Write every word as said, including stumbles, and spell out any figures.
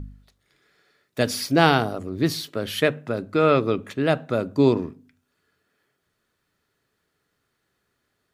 Dat Snavel, Wisper, Schepper, Görgel, Klepper, Gurr.